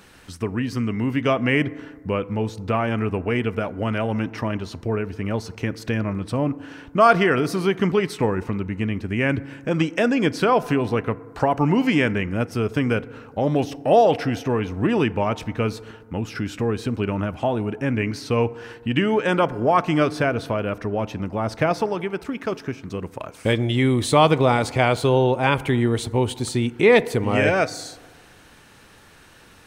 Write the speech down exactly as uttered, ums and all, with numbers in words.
It's the reason the movie got made, but most die under the weight of that one element trying to support everything else that can't stand on its own. Not here. This is a complete story from the beginning to the end, and the ending itself feels like a proper movie ending. That's a thing that almost all true stories really botch, because most true stories simply don't have Hollywood endings, so you do end up walking out satisfied after watching The Glass Castle. I'll give it three couch cushions out of five. And you saw The Glass Castle after you were supposed to see it, am I? Yes.